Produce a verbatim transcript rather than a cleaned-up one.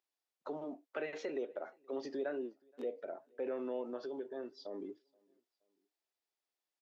como parece lepra, como si tuvieran lepra, pero no, no se convierten en zombies.